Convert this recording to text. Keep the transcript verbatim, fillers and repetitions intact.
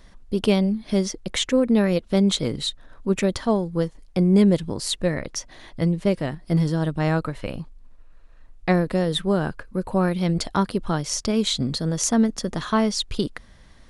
begin his extraordinary adventures, which are told with inimitable spirit and vigor in his autobiography. Arago's work required him to occupy stations on the summits of the highest peak